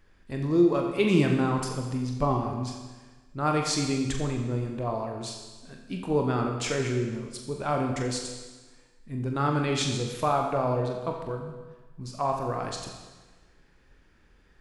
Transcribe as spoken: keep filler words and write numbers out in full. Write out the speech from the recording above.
in lieu of any amount of these bonds, not exceeding twenty million dollars, an equal amount of Treasury notes without interest in denominations of five dollars and upward was authorized.